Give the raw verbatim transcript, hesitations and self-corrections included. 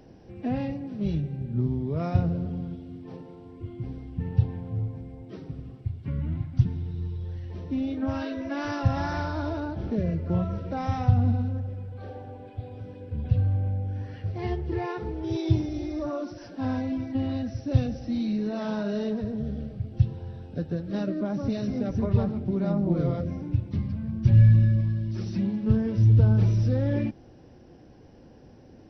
en mi lugar. Y no hay nada que contar, entre amigos hay necesidades de tener paciencia por las puras huevas. Si no estás en